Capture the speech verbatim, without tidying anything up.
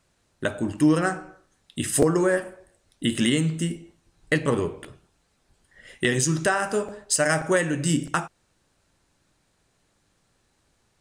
la cultura, i follower, i clienti e il prodotto. Il risultato sarà quello di